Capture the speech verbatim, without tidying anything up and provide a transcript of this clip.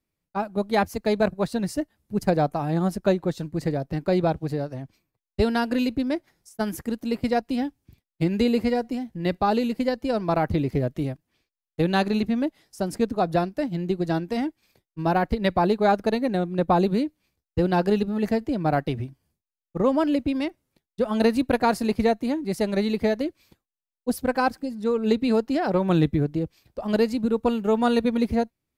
क्योंकि आपसे कई बार क्वेश्चन इससे पूछा जाता है, यहाँ से कई क्वेश्चन पूछे जाते हैं, कई बार पूछे जाते हैं। देवनागरी लिपि में संस्कृत लिखी जाती है, हिंदी लिखी जाती है, नेपाली लिखी जाती है और मराठी लिखी जाती है। देवनागरी लिपि में संस्कृत को आप जानते हैं, हिंदी को जानते हैं, मराठी नेपाली को याद करेंगे, ने, नेपाली भी देवनागरी लिपि में लिखी जाती है, मराठी भी। रोमन लिपि में जो अंग्रेजी प्रकार से लिखी जाती है, जैसे अंग्रेजी लिखी जाती है उस प्रकार की जो लिपि होती है रोमन लिपि होती है। तो अंग्रेजी भी रोमन रोमन लिपि में लिखी जाती है,